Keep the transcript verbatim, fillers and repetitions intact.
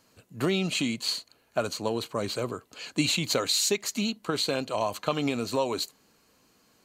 Dream Sheets at its lowest price ever. These sheets are sixty percent off, coming in as low as